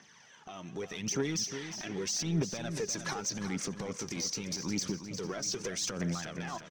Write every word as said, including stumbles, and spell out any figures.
Um, with injuries, and we're seeing the benefits of continuity for both of these teams, at least with the rest of their starting lineup now.